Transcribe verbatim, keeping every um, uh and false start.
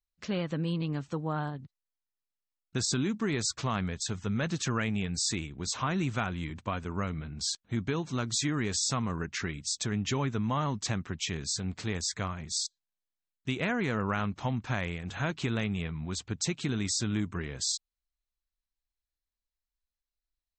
Clear the meaning of the word. The salubrious climate of the Mediterranean Sea was highly valued by the Romans, who built luxurious summer retreats to enjoy the mild temperatures and clear skies. The area around Pompeii and Herculaneum was particularly salubrious.